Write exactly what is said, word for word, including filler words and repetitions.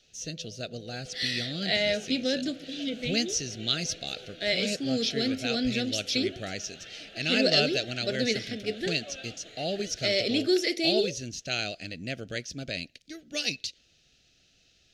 Essentials that will last beyond the season. Quince is my spot for quiet luxury without paying luxury prices. And I love that when I wear something from Quince, it's always comfortable, always in style, and it never breaks my bank. You're right.